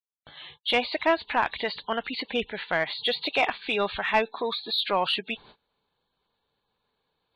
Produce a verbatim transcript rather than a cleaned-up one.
Jessica's practiced on a piece of paper first, just to get a feel for how close the straw should be